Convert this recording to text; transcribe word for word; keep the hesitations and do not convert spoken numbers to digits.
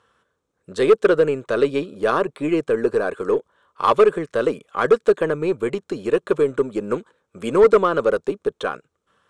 ஜெயத்ரதனின் தலையை யார் கீழே தள்ளுகிறார்களோ அவர்கள் தலை அடுத்த கணமே வெடித்து இறக்க வேண்டும் என்னும் வினோதமான வரத்தை பெற்றான்.